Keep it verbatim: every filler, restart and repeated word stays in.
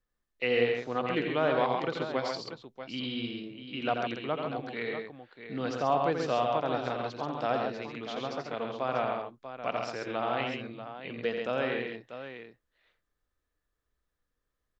eh, fue una película de bajo presupuesto y, y la película como que no estaba pensada para las grandes pantallas, e incluso la sacaron para, para hacerla en, en venta de,